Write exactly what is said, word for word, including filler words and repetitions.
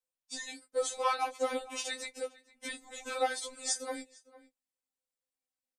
Personalabfall bestätigte, Bildminerleistung ist drei.